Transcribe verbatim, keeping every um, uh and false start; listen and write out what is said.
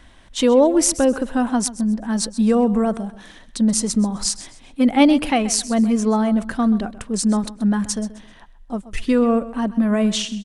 She always spoke of her husband as "your brother" to Missus Moss, in any case when his line of conduct was not a matter of pure admiration.